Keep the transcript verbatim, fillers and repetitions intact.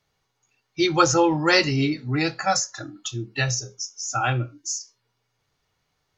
He was already reaccustomed to Desert's silence.